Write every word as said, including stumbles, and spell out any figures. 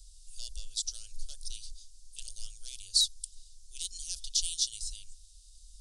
elbow is drawn correctly in a long radius. We didn't have to change anything.